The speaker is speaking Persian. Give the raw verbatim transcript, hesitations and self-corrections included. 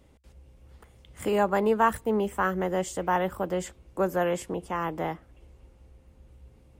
خیابانی وقتی میفهمه داشته برای خودش گزارش میکرده